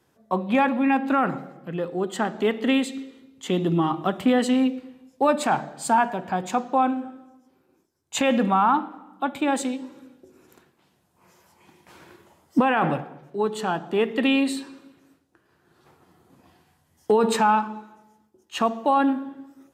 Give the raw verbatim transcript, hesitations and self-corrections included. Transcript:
अगियार गुण्या त्रण एटले ओछा तेत्रीस छेद में अठ्यासी ओछा सात अठा छप्पन छेद में अठ्यासी बराबर ओछा तेत्रीस ओछा छप्पन